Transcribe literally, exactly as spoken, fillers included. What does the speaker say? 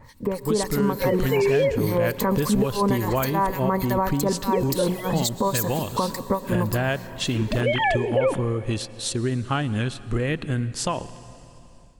whispered to Prince Andrew that this was the wife of the priest whose home it was, and that she intended to offer His Serene Highness bread and salt.